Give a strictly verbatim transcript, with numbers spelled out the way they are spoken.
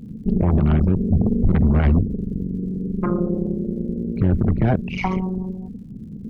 Organize it, put it in writing. Care for the catch?